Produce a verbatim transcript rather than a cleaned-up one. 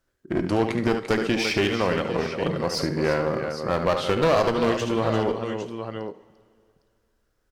The Walking Dead'daki şeyin oyna, oyna, oynamasıydı yani. Yani başlarında adamın oyunculuğu hani o, oyunculuğu hani o